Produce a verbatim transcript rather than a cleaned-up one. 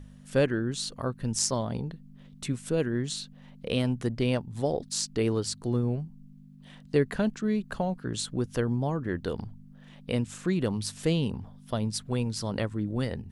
Fetters are consigned to fetters and the damp vault's dayless gloom. Their country conquers with their martyrdom, and freedom's fame finds wings on every wind.